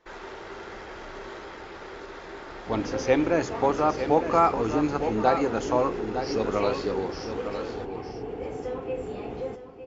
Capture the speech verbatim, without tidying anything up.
Quan se sembra es posa poca o gens de fondària de sol sobre les llavors.